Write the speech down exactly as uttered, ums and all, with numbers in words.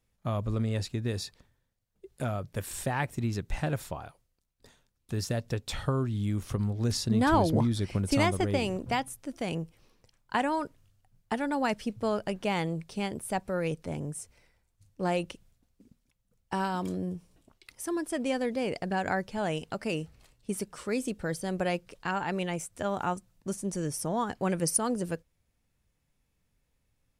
Uh, but let me ask you this. Uh, the fact that he's a pedophile, does that deter you from listening no. to his music when it's See, on the radio? See, that's the thing. That's the thing. I don't, I don't know why people, again, can't separate things. Like, um, someone said the other day about R. Kelly. Okay, he's a crazy person, but I, I, I mean, I still, I'll listen to the song, one of his songs if it